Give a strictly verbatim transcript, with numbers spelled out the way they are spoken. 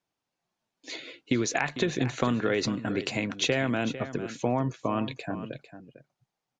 He was active in fundraising and became chairman of the Reform Fund Canada.